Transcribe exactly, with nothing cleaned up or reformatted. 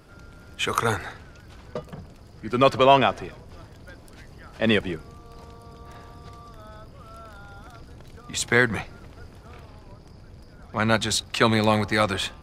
Shukran. You do not belong out here. Any of you. You spared me. Why not just kill me along with the others?